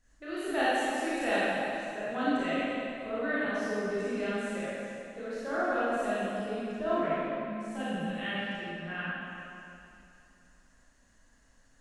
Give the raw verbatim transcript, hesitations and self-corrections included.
It was about six weeks after this that one day Clover and Elsa were busy downstairs. They were startled by the sound of Katy's bell ringing in a sudden and agitated manner.